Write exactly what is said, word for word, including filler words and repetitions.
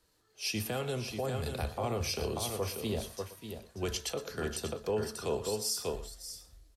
She found employment at auto shows for Fiat, which took her to both coasts.